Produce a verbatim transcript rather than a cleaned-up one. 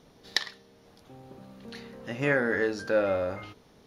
And here is the